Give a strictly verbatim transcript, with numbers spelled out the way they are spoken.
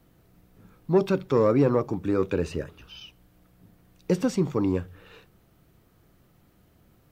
Mozart todavía no ha cumplido trece años. Esta sinfonía